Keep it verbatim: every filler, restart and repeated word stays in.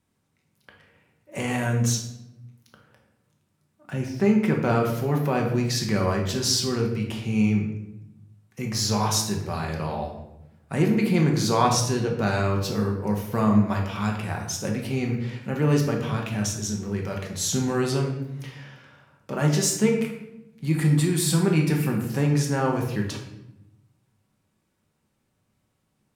And I think about four or five weeks ago, I just sort of became exhausted by it all. I even became exhausted about or, or from my podcast. I became, and I realized my podcast isn't really about consumerism, but I just think you can do so many different things now with your time.